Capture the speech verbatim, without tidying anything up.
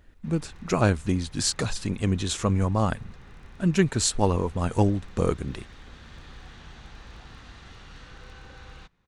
But drive these disgusting images from your mind, and drink a swallow of my old Burgundy.